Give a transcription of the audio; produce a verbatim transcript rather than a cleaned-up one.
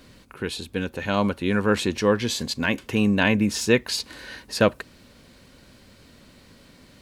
Chris has been at the helm at the University of Georgia since nineteen ninety-six. He's helped